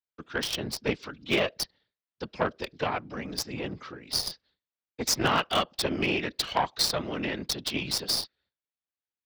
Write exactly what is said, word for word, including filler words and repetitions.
for Christians, they forget the part that God brings the increase. It's not up to me to talk someone into Jesus.